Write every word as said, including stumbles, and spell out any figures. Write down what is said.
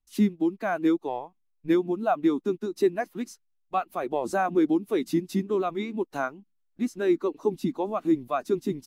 Phim bốn K nếu có. Nếu muốn làm điều tương tự trên Netflix, bạn phải bỏ ra mười bốn phẩy chín chín đô la Mỹ một tháng. Disney Cộng không chỉ có hoạt hình và chương trình